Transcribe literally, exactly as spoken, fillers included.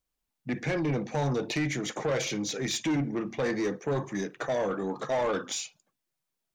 Depending upon the teacher's questions, a student would play the appropriate card or cards.